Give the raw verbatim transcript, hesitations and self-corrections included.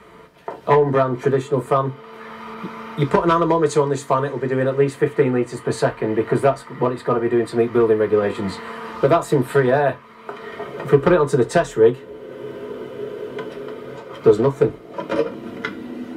own brand traditional fan. You put an anemometer on this fan, it will be doing at least fifteen litres per second, because that's what it's got to be doing to meet building regulations. But that's in free air. If we put it onto the test rig, it does nothing.